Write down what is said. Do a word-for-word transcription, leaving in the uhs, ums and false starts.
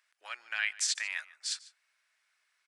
One night stands.